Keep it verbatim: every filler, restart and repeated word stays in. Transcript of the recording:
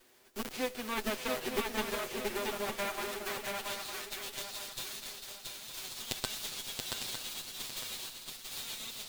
O dia que nós achamos que nós estamos ligando uma arma de verdade.